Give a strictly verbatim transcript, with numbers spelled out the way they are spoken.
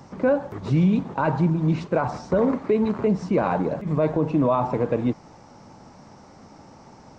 de Administração Penitenciária. Vai continuar a Secretaria